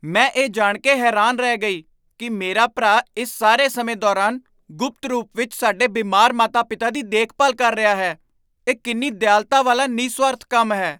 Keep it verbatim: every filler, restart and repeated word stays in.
ਮੈਂ ਇਹ ਜਾਣ ਕੇ ਹੈਰਾਨ ਰਹਿ ਗਈ ਕਿ ਮੇਰਾ ਭਰਾ ਇਸ ਸਾਰੇ ਸਮੇਂ ਦੌਰਾਨ ਗੁਪਤ ਰੂਪ ਵਿੱਚ ਸਾਡੇ ਬਿਮਾਰ ਮਾਤਾ ਪਿਤਾ ਦੀ ਦੇਖਭਾਲ ਕਰ ਰਿਹਾ ਹੈ। ਇਹ ਕਿੰਨੀ ਦਿਆਲਤਾ ਵਾਲਾ ਨਿਸਵਾਰਥ ਕੰਮ ਹੈ